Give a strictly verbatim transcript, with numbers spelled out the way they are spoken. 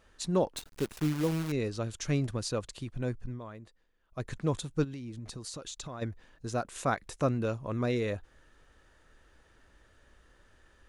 It's not that through long years I have trained myself to keep an open mind. I could not have believed until such time as that fact thunder on my ear.